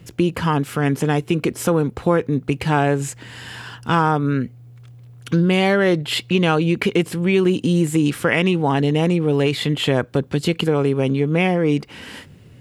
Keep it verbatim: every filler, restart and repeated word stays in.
Speak Conference. And I think it's so important because um, marriage, you know, you c- it's really easy for anyone in any relationship, but particularly when you're married,